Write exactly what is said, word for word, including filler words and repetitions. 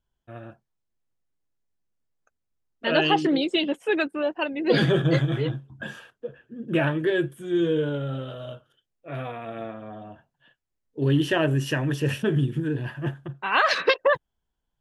嗯难道他是嗯，明星是四个字？他的名字两个字，呃，我一下子想不起来名字了。啊？